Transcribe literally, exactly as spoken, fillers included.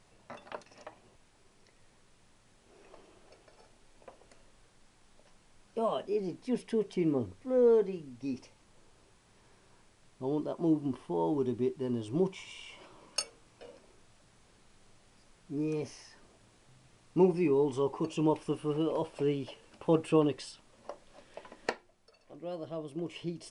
Oh, it is just touching my bloody git. I want that moving forward a bit then, as much. Yes. Move the holes or cut some off the off the Podtronics. I'd rather have as much heat